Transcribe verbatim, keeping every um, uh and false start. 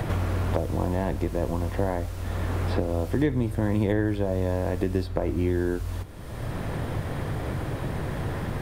but why not give that one a try. So uh, forgive me for any errors. I, uh, I did this by ear.